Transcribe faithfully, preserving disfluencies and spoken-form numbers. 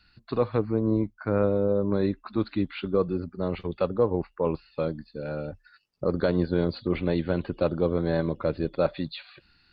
trochę wynik mojej krótkiej przygody z branżą targową w Polsce, gdzie organizując różne eventy targowe miałem okazję trafić w